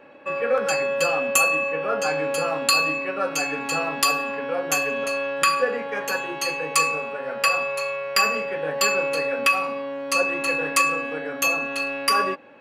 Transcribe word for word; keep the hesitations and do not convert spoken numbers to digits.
Dikira nagdam, tadi dikira nagdam, tadi dikira nagdam, tadi dikira nagdam. Tadi kata tadi kata kata nagdam, tadi kata kata nagdam, tadi kata kata nagdam, tadi